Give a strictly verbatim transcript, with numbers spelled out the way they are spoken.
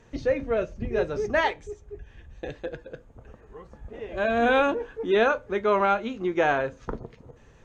Shake for us. You guys are snacks. Roasted pig. Uh, yep, they go around eating you guys.